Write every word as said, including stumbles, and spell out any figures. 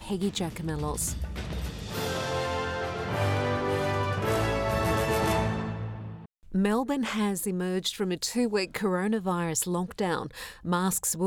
Peggy Giacomellos. Melbourne has emerged from a two-week coronavirus lockdown. Masks will